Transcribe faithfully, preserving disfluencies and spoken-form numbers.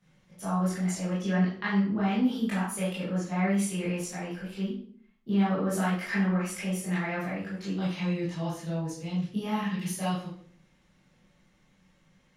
It's always gonna stay with you, and and when he got sick, it was very serious very quickly. You know, it was, like, kinda worst case scenario very quickly. Like how your thoughts had always been, Yeah. like a self